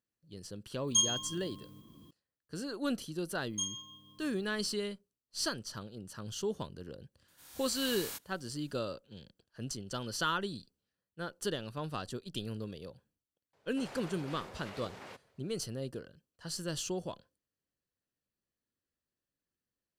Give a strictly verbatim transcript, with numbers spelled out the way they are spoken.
眼神飘移啊之类的。可是问题就在于，对于那一些擅长隐藏说谎的人，或是他只是一个嗯很紧张的莎莉，那这两个方法就一点用都没有，而你根本就没办法判断你面前那一个人他是在说谎